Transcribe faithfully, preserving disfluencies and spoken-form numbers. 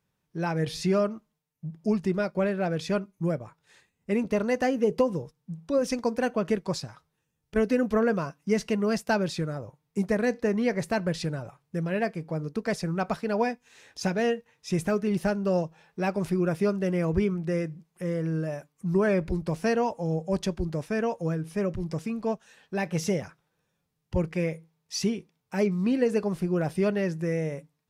la versión última, cuál es la versión nueva. En internet hay de todo, puedes encontrar cualquier cosa, pero tiene un problema y es que no está versionado. Internet tenía que estar versionada, de manera que cuando tú caes en una página web, saber si está utilizando la configuración de NeoBeam de el nueve punto cero o ocho punto cero o el cero punto cinco, la que sea. Porque sí, hay miles de configuraciones de